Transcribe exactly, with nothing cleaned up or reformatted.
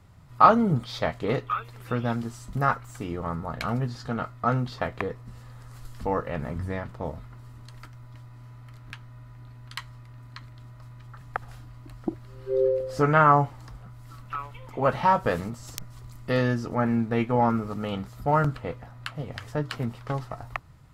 uncheck it for them to not see you online. I'm just going to uncheck it for an example. So now, what happens is when they go on to the main form page. Hey, I said change profile.